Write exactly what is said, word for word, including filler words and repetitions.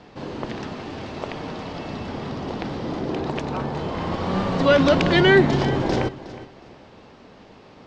Do I look thinner?